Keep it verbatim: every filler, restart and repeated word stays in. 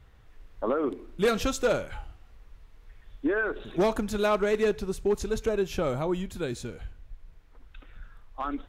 Hello. Leon Schuster. Yes. Welcome to Loud Radio, to the Sports Illustrated show. How are you today, sir? I'm